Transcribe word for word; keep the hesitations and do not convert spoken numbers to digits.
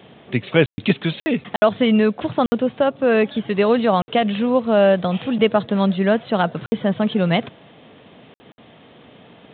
Express, qu'est-ce que c'est? Alors c'est une course en autostop euh, qui se déroule durant quatre jours euh, dans tout le département du Lot sur à peu près cinq cents kilomètres.